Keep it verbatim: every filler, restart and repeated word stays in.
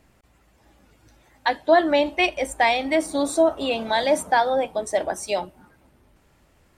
Actualmente está en desuso y en mal estado de conservación.